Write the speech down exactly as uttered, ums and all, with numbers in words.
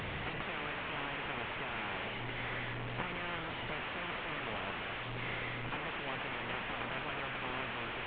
until it flies to the sky. I know, but so seamless. I just want to know that when your phone versus